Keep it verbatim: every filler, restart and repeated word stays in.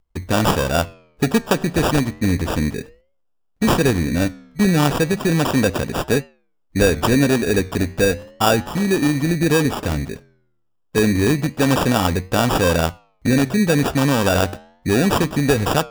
Tıktan sonra hukuk fakültesine gittiğini düşündü. Bir süreliğine bir muhasebe firmasında çalıştı ve General Electric'te I T ile ilgili bir rol istendi. M B A diplomasını aldıktan sonra yönetim danışmanı olarak yoğun şekilde hesap